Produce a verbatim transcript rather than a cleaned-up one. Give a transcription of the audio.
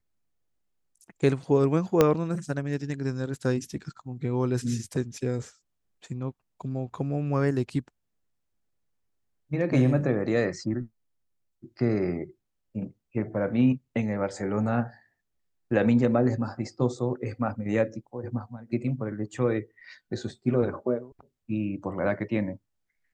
Que el jugador, el buen jugador no necesariamente tiene que tener estadísticas como que goles, asistencias, sino como cómo mueve el equipo. Mira que yo me Eh, atrevería a decir que, que para mí en el Barcelona Lamine Yamal es más vistoso, es más mediático, es más marketing por el hecho de, de su estilo de juego y por la edad que tiene.